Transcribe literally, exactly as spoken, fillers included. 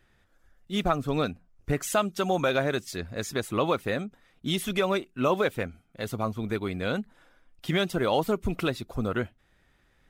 이 방송은 백삼 점 오 메가헤르츠 에스비에스 러브 에프엠, 이수경의 러브 에프엠에서 방송되고 있는 김현철의 어설픈 클래식 코너를